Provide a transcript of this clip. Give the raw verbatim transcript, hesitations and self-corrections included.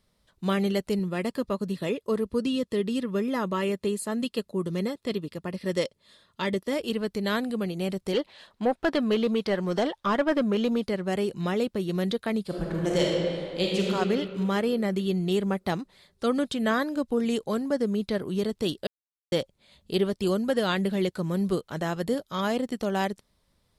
மாநிலத்தின் வடக்கு பகுதிகள் ஒரு புதிய திடீர் வெள்ள அபாயத்தை சந்திக்கக்கூடும் என தெரிவிக்கப்படுகிறது. அடுத்த இருபத்தி நான்கு மணி நேரத்தில் முப்பது மில்லிமீட்டர் முதல் அறுபது மில்லிமீட்டர் வரை மழை பெய்யும் என்று கணிக்கப்பட்டுள்ளது. எஜுகாவில் மரே நதியின் நீர்மட்டம் தொன்னூற்றி நான்கு புள்ளி ஒன்பது மீட்டர் உயரத்தை இருபத்தி ஒன்பது ஆண்டுகளுக்கு முன்பு, அதாவது ஆயிரத்தி தொள்ளாயிரத்தி